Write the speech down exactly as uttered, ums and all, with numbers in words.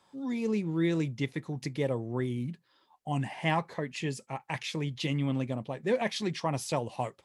really, really difficult to get a read on how coaches are actually genuinely going to play. They're actually trying to sell hope.